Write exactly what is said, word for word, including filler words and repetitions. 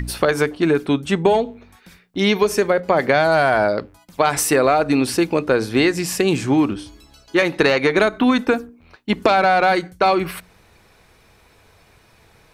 Você faz aquilo, é tudo de bom. E você vai pagar parcelado em não sei quantas vezes, sem juros. E a entrega é gratuita. E parará e tal, e